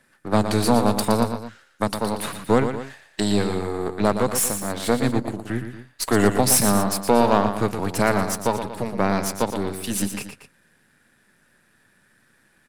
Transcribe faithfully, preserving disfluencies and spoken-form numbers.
vingt-deux ans, vingt-trois ans, vingt-trois ans de football. Et euh, la boxe, ça m'a jamais beaucoup plu, parce que je pense que c'est un sport un peu brutal, un sport de combat, un sport de physique.